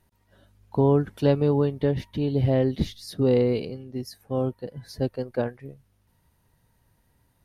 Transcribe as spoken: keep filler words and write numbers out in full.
Cold, clammy winter still held sway in this forsaken country.